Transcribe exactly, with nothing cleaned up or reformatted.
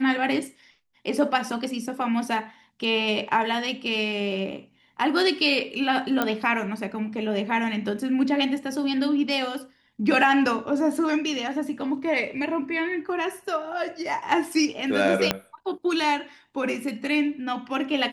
Álvarez, eso pasó que se hizo famosa, que habla de que algo de que lo, lo dejaron, o sea, como que lo dejaron. Entonces mucha gente está subiendo videos llorando, o sea, suben videos así como que me rompieron el corazón, ya, así. Entonces se hizo Claro. popular por ese tren, no porque la